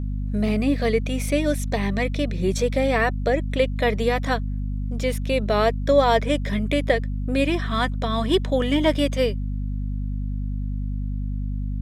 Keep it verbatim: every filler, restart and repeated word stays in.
मैंने गलती से उस स्पैमर के भेजे गए ऐप पर क्लिक कर दिया था, जिसके बाद तो आधे घंटे तक मेरे हाथ पाँव ही फूलने लगे थे।